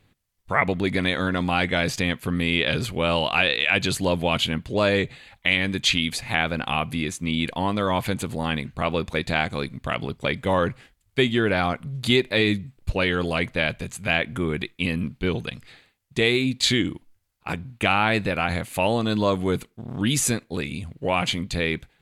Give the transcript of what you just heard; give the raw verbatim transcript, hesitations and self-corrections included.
probably going to earn a my guy stamp from me as well. I, I just love watching him play, and the Chiefs have an obvious need on their offensive line. He can probably play tackle. He can probably play guard. Figure it out. Get a player like that that's that good in building. Day two, a guy that I have fallen in love with recently watching tape,